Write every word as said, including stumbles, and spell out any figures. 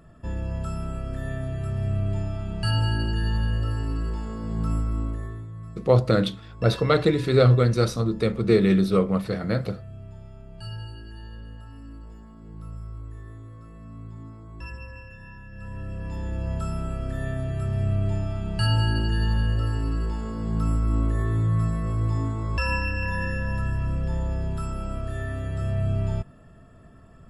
Importante. Mas como é que ele fez a organização do tempo dele? Ele usou alguma ferramenta?